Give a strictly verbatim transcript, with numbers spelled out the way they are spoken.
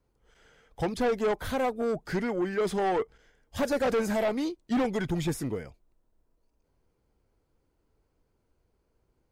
검찰개혁하라고 글을 올려서 화제가 된 사람이 이런 글을 동시에 쓴 거예요.